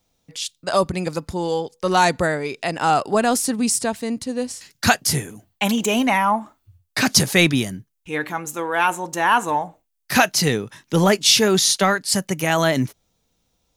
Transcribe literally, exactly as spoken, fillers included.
the opening of the pool, the library, and uh, what else did we stuff into this? Cut to. Any day now. Cut to Fabian. Here comes the razzle-dazzle. Cut to. The light show starts at the gala and